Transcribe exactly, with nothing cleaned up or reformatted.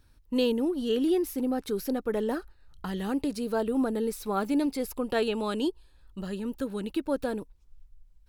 నేను "alien" cinema చూసినప్పుడల్లా, అలాంటి జీవాలు మనల్ని స్వాధీనం చేసుకుంటాయేమో అని భయంతో వణికిపోతాను.